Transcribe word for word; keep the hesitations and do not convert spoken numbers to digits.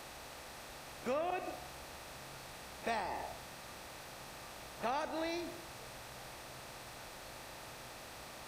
Good, bad. Godly,